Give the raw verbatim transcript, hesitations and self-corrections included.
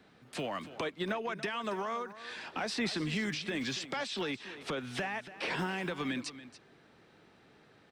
for him. But you know what? Down the road, I see some huge things, especially for that kind of a mentality.